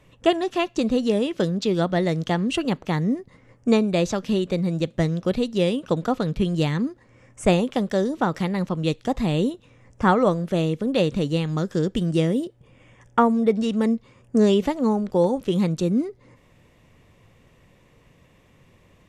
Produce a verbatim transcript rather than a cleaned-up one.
Các nước khác trên thế giới vẫn chưa gỡ bỏ lệnh cấm xuất nhập cảnh, nên để sau khi tình hình dịch bệnh của thế giới cũng có phần thuyên giảm, sẽ căn cứ vào khả năng phòng dịch có thể thảo luận về vấn đề thời gian mở cửa biên giới. Ông Đinh Di Minh, người phát ngôn của Viện Hành Chính,